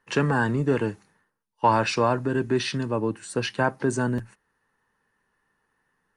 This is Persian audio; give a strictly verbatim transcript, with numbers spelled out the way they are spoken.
چه معنی داره خواهر شوهر بره بشینه و با دوستاش گپ بزنه؟